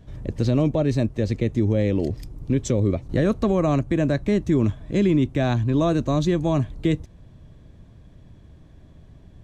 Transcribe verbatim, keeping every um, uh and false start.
että se noin pari senttiä se ketju heiluu. Nyt se on hyvä. Ja jotta voidaan pidentää ketjun elinikää, niin laitetaan siihen vaan ketju.